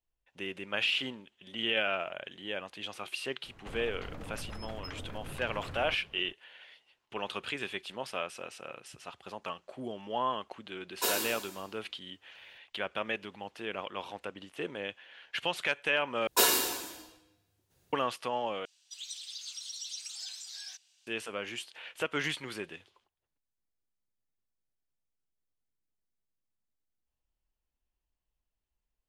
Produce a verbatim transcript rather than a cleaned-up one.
des, des machines liées à, liées à l'intelligence artificielle qui pouvaient euh, facilement justement faire leurs tâches. Et pour l'entreprise, effectivement, ça, ça, ça, ça, ça représente un coût en moins, un coût de, de salaire, de main-d'œuvre qui, qui va permettre d'augmenter leur, leur rentabilité. Mais je pense qu'à terme, euh, pour l'instant, euh, ça va juste, ça peut juste nous aider.